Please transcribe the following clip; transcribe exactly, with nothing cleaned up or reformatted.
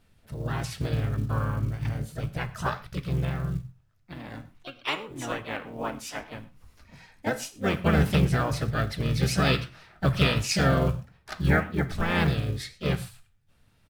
the last man on a bomb that has like that clock ticking down. Yeah, it ends like at one second. That's like one of the things that also bugs me. It's just like, okay, so your your plan is if